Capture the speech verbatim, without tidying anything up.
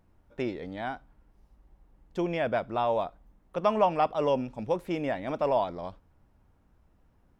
ติอย่างเงี้ยจูเนียร์แบบเราอ่ะก็ต้องรองรับอารมณ์ของพวกซีเนียร์อย่างเงี้ยมาตลอดเหรอ